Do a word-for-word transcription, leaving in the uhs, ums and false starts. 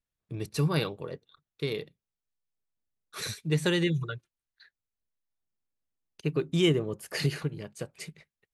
めっちゃうまいやん、これってなって、で、それでもなんか結構家でも作るようになっちゃって。